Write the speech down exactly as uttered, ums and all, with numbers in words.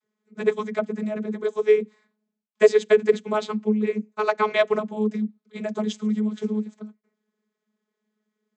Δεν έχω δει κάποια ταινία, ρε παιδί μου, έχω δει τέσσερις πέντε ταινίες που μου άρεσαν πολύ, αλλά καμία που να πω ότι είναι το αριστούργημα, ξέρω εγώ και αυτά.